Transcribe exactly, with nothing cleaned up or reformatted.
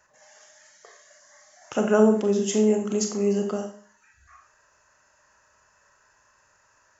программа по изучению английского языка